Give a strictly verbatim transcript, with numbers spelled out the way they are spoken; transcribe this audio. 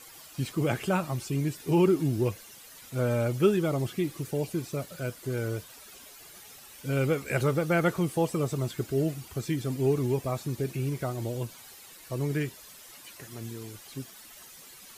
De skulle være klar om senest otte uger. Uh, ved I, hvad der måske kunne forestille sig, at... Uh, uh, hvad, altså, hvad, hvad, hvad kunne vi forestille os, at man skal bruge præcis om otte uger, bare sådan den ene gang om året? Har du nogen idé? Det gør man jo tit